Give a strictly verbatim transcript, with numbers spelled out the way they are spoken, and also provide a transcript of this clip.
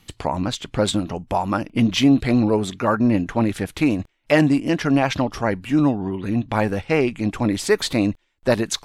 promised to President Obama in Jinping Rose Garden in twenty fifteen, and the International Tribunal ruling by The Hague in twenty sixteen that its